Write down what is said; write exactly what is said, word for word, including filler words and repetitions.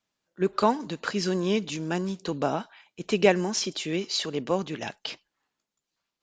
Le camp de prisonniers du Manitoba est également situé sur les bords du lac.